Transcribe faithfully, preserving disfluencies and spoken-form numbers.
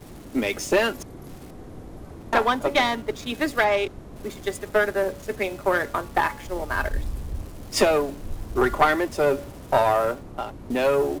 Makes sense. So once okay. again, the chief is right. We should just defer to the Supreme Court on factual matters. So requirements of are uh, no